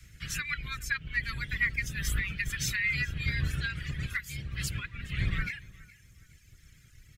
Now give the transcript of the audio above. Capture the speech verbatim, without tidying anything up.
If someone walks up and they go, what the heck is this thing? Does it say, press this button?